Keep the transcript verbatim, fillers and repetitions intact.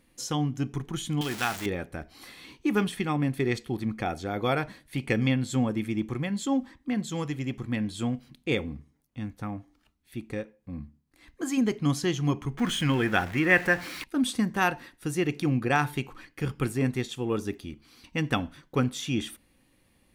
de proporcionalidade direta. E vamos finalmente ver este último caso. Já agora fica menos um a dividir por menos um, menos um a dividir por menos um é um. Então fica um. Mas ainda que não seja uma proporcionalidade direta, vamos tentar fazer aqui um gráfico que represente estes valores aqui. Então, quando x